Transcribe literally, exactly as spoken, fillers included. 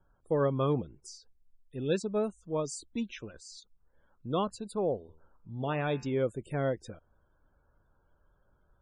For a moment, Elizabeth was speechless. Not at all my idea of the character.